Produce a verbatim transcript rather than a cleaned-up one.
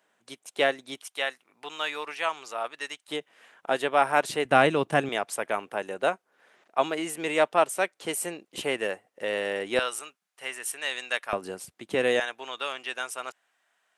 Git gel git gel. Bununla yoracağımız abi. Dedik ki acaba her şey dahil otel mi yapsak Antalya'da? Ama İzmir yaparsak kesin şeyde e, Yağız'ın teyzesinin evinde kalacağız. Bir kere yani bunu da önceden sana